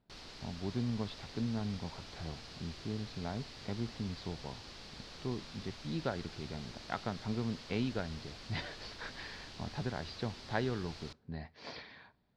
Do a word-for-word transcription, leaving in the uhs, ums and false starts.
어, 모든 것이 다 끝난 것 같아요. It feels like everything is over. 또 이제 B가 이렇게 얘기합니다. 약간 방금은 A가 이제 어, 다들 아시죠? 다이얼로그. 네.